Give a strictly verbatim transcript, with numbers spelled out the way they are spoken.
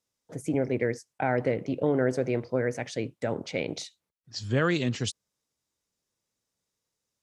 the senior leaders are the, the owners or the employers actually don't change. It's very interesting.